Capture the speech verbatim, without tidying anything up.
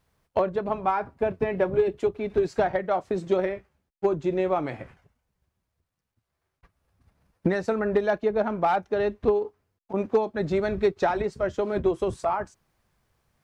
और जब हम बात करते हैं डब्ल्यू एच ओ की तो इसका हेड ऑफिस जो है वो जिनेवा में है। नेल्सन मंडेला की अगर हम बात करें तो उनको अपने जीवन के चालीस वर्षों में दो सौ साठ